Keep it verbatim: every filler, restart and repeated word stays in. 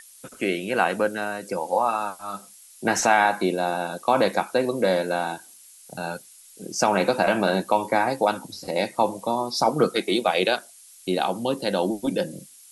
nói chuyện với lại bên uh, chỗ uh, NASA thì là có đề cập tới vấn đề là uh, sau này có thể mà con cái của anh cũng sẽ không có sống được hay kiểu vậy đó, thì là ông mới thay đổi quyết định.